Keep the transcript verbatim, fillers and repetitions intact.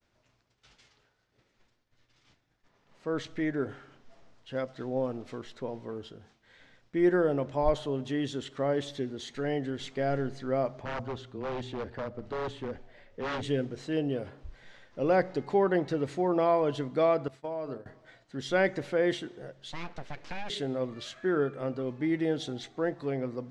First Peter chapter one, first twelve verses. Peter, an apostle of Jesus Christ, to the strangers scattered throughout Pontus, Galatia, Cappadocia, Asia, and Bithynia, elect according to the foreknowledge of God the Father, through sanctification, sanctification of the Spirit unto obedience and sprinkling of the